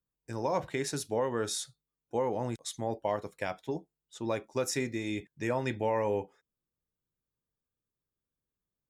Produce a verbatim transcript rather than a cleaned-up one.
In a lot of cases, borrowers borrow only a small part of capital. So like, let's say they, they only borrow